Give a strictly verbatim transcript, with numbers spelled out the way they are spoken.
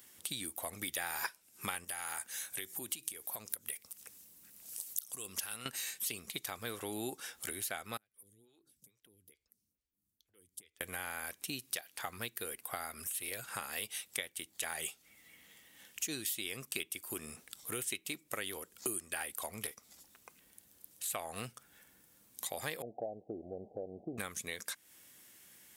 ที่อยู่ของบิดามารดาหรือผู้ที่เกี่ยวข้องกับเด็กรวมทั้งสิ่งที่ทำให้รู้หรือสามารถรู้ถึงตัวเด็กโดยเจตนาที่จะทำให้เกิดความเสียหายแก่จิตใจชื่อเสียงเกียรติคุณหรือสิทธิประโยชน์อื่นใดของเด็ก สอง. ขอให้องค์กรสื่อมวลชนที่นำเสนอ